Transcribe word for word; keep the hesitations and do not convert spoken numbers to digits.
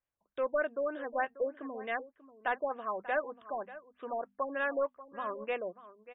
ऑक्टोबर दोन हजार एक महिन्यात ताच्या व्हांवत्या उदकांत सुमार पंदरा लोक व्हांवन गेले.